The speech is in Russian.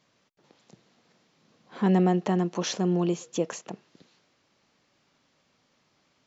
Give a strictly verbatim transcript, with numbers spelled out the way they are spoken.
ханна монтана пошлая молли с текстом